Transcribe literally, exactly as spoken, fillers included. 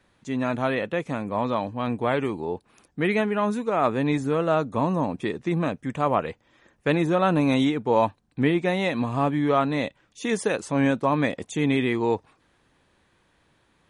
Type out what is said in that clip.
ကြေညာထားတဲ့အတိုက်ခံခေါင်းဆောင် Juan Guaido ကိုအမေရိကန်ပြည်ထောင်စုက ဗင်နီဇွဲလားခေါင်းဆောင်အဖြစ်အသိအမှတ်ပြုထားပါတယ်။ ဗင်နီဇွဲလားနိုင်ငံရေးအပေါ်အမေရိကန်ရဲ့မဟာဗျူဟာနဲ့ရှေ့ဆက်ဆောင်ရွက်သွားမယ့်အခြေအနေတွေကို